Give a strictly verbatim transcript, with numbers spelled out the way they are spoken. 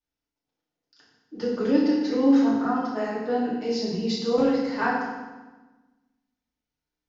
De Grutte Troe fan Antwerpen is in histoarysk hart.